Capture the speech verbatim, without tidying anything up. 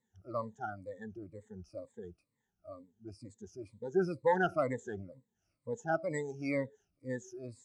a long time, they enter a different self-fate um, with these decisions. But this is bona fide signaling. What's happening here is, is